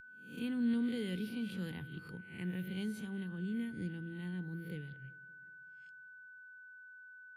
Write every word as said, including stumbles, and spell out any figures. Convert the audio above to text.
Tiene un nombre de origen geográfico, en referencia a una colina denominada Monte Verde.